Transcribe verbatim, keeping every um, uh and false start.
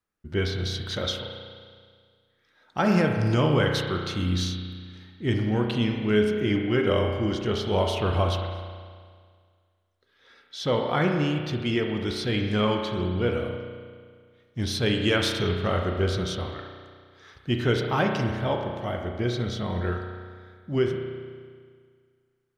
business successful. I have no expertise in working with a widow who has just lost her husband. So I need to be able to say no to the widow and say yes to the private business owner, because I can help a private business owner with